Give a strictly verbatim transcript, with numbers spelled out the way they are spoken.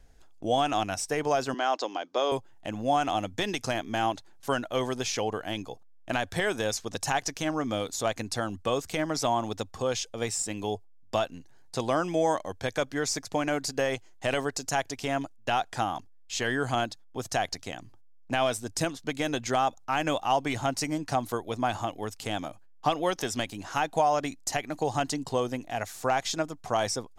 one on a stabilizer mount on my bow, and one on a bendy clamp mount for an over-the-shoulder angle. And I pair this with a Tactacam remote so I can turn both cameras on with the push of a single button. To learn more or pick up your six point oh today, head over to Tactacam dot com. Share your hunt with Tactacam. Now, as the temps begin to drop, I know I'll be hunting in comfort with my Huntworth camo. Huntworth is making high-quality, technical hunting clothing at a fraction of the price of